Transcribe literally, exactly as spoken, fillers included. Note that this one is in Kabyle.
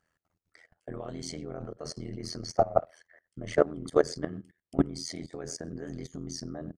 الوغ ليسي يوران aṭas n yidlisen s taɛṛabt, maca win yettwassnen win yettwassnen d adlis umi semman